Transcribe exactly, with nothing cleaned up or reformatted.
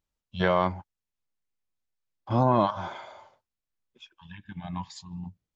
Ja. Ah, ich überlege immer noch so.